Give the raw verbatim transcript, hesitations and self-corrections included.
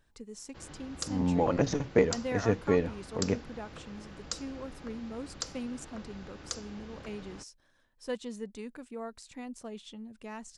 to the sixteenth century. Bueno, eso espero, and there eso are espero. Copies or porque... reproductions of the two or three most famous hunting books of the Middle Ages, such as the Duke of York's translation of Gaston